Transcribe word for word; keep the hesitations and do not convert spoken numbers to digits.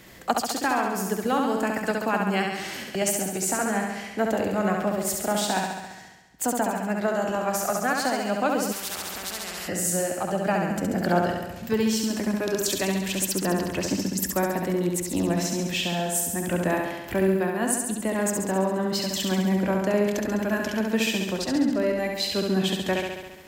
Odczytałam z dyplomu, tak dokładnie jest napisane. No to Iwona, powiedz proszę, co ta nagroda dla Was oznacza i opowiedz z odebraniem tej nagrody. Byliśmy tak naprawdę dostrzegani przez studentów właśnie w środowisku akademickim, właśnie przez nagrodę ProJuvenes i teraz udało nam się otrzymać nagrodę już tak naprawdę na trochę wyższym poziomie, bo jednak wśród naszych też